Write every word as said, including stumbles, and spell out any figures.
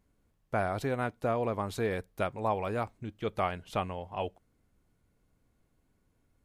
Pääasia näyttää olevan se, että laulaja nyt jotain sanoo aukkoon.